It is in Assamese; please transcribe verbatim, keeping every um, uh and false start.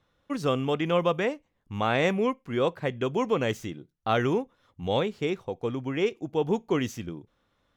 মোৰ জন্মদিনৰ বাবে মায়ে মোৰ প্ৰিয় খাদ্যবোৰ বনাইছিল আৰু মই সেই সকলোবোৰেই উপভোগ কৰিছিলোঁ